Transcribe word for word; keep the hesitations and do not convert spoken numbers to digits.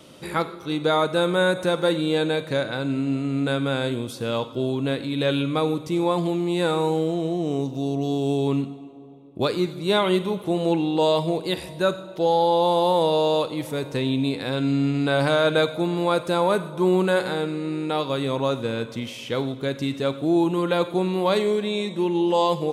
الحق بعدما تبين كأنما يساقون إلى الموت وهم ينظرون وإذ يعدكم الله إحدى الطائفتين أنها لكم وتودون أن غير ذات الشوكة تكون لكم ويريد الله